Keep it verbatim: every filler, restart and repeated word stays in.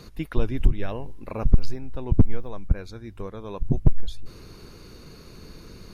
L'article editorial representa l'opinió de l'empresa editora de la publicació.